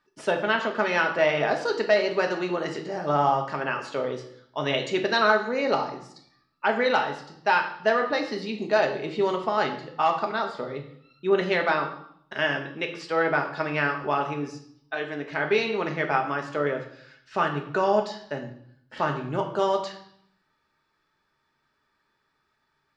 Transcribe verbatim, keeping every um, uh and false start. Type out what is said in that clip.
So for National Coming Out Day, I sort of debated whether we wanted to tell our coming out stories on the eight two, but then I realised, I realised that there are places you can go if you want to find our coming out story. You want to hear about um, Nick's story about coming out while he was over in the Caribbean. You want to hear about my story of finding God, then finding not God.